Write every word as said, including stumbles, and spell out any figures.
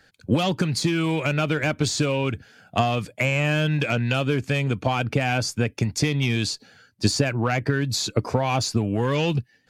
Welcome to another episode of And Another Thing, the podcast that continues to set records across the world.